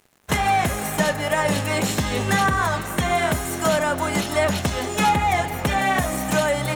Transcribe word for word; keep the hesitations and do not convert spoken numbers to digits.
Собираю вещи, нам всем скоро будет легче. Нет, нет, строили